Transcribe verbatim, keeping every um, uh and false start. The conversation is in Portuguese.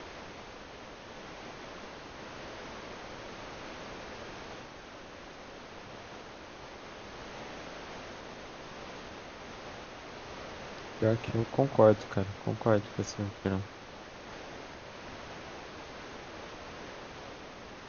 Pior que eu concordo, cara. Concordo com essa opinião.